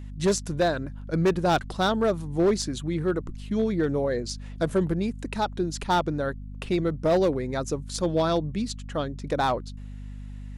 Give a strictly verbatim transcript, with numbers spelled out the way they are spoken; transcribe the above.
Just then, amid that clamor of voices, we heard a peculiar noise, and from beneath the captain's cabin there came a bellowing as of some wild beast trying to get out.